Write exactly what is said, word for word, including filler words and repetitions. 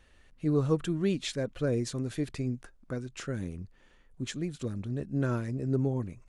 He will hope to reach that place on the fifteenth by the train, which leaves London at nine in the morning.